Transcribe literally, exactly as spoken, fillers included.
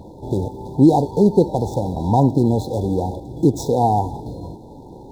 Here. We are eighty percent mountainous area. It's uh,